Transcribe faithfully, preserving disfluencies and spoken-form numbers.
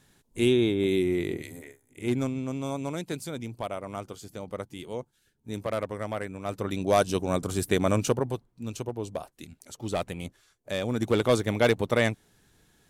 e, e non, non, non ho intenzione di imparare un altro sistema operativo, di imparare a programmare in un altro linguaggio con un altro sistema, non c'ho proprio, non c'ho proprio sbatti, scusatemi, è una di quelle cose che magari potrei